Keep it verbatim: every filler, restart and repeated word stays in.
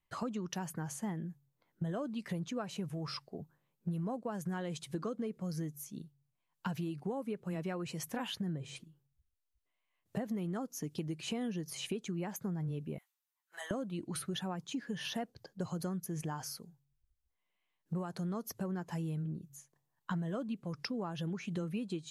Nadchodził czas na sen. Melody kręciła się w łóżku. Nie mogła znaleźć wygodnej pozycji, a w jej głowie pojawiały się straszne myśli. Pewnej nocy, kiedy księżyc świecił jasno na niebie, Melody usłyszała cichy szept dochodzący z lasu. Była to noc pełna tajemnic, a Melody poczuła, że musi dowiedzieć